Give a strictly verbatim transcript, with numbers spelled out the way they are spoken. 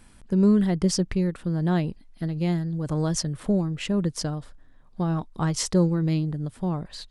The moon had disappeared from the night, and again, with a lessened form, showed itself, while I still remained in the forest.